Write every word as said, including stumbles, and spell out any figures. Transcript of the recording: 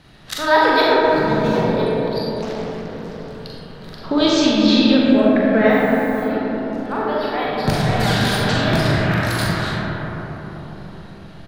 Who is he? Is he your friend? No, that's right.